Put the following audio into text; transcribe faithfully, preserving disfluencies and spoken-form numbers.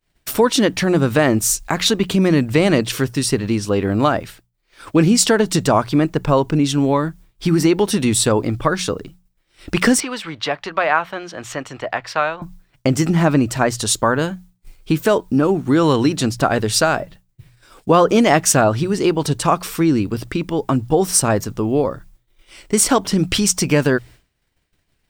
fortunate turn of events actually became an advantage for Thucydides later in life. When he started to document the Peloponnesian War, he was able to do so impartially. Because he was rejected by Athens and sent into exile, and didn't have any ties to Sparta, he felt no real allegiance to either side. While in exile, he was able to talk freely with people on both sides of the war. This helped him piece together